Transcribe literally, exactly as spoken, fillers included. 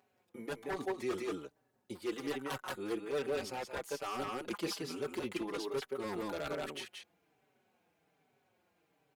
مےٚ دِل ییٚلہِ مےٚ کٲرۍ گٔر نزاکت سان أکِس لٔکرِ جوٗرس پٮ۪ٹھ کٲم کران وٕچھ